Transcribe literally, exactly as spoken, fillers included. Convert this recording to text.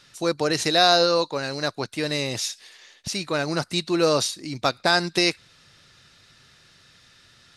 fue por ese lado, con algunas cuestiones, sí, con algunos títulos impactantes,